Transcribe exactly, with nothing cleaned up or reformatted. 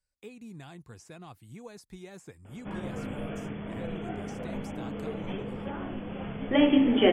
eighty-nine percent off U S P S and U P S rates. And with the stamps dot com. Ladies and gentlemen.